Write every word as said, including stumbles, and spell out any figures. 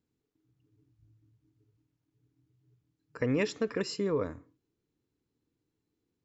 конечно красивая